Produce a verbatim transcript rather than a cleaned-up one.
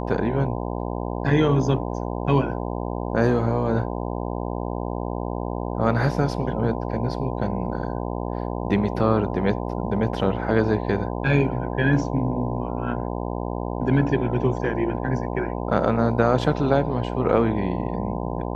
تقريبا. ايوه بالظبط، هو ده. ايوه هو ده. هو انا حاسس إن اسمه كان اسمه كان ديميتار ديميت ديمترار حاجه زي كده. ايوه كان اسمه آه، ديمتري برباتوف تقريبا، حاجه زي كده. انا ده شكل لاعب مشهور قوي يعني.